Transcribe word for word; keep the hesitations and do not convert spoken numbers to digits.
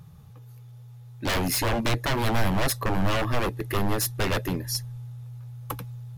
La edición beta viene además con una hoja de pequeñas pegatinas.